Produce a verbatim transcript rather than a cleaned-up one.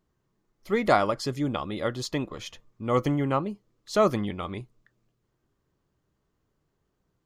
Three dialects of Unami are distinguished: Northern Unami, Southern Unami,